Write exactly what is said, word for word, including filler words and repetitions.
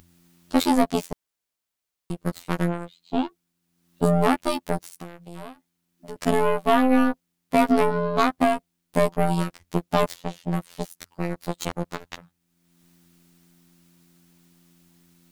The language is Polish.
To się zapisuje w podświadomości i na tej podstawie wykreowała pewną mapę tego, jak ty patrzysz na wszystko, co cię otacza.